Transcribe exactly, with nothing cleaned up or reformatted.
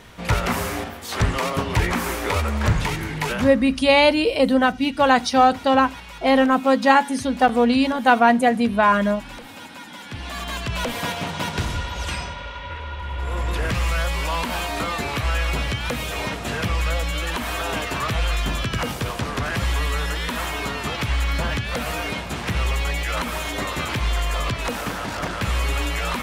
Due bicchieri ed una piccola ciotola erano appoggiati sul tavolino davanti al divano.